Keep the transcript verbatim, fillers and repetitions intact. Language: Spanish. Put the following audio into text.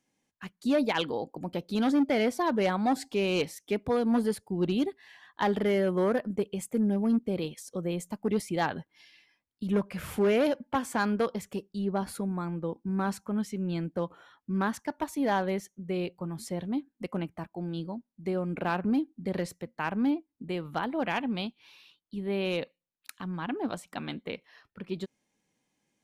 aquí hay algo, como que aquí nos interesa, veamos qué es, qué podemos descubrir alrededor de este nuevo interés o de esta curiosidad. Y lo que fue pasando es que iba sumando más conocimiento, más capacidades de conocerme, de conectar conmigo, de honrarme, de respetarme, de valorarme y de amarme básicamente. Porque yo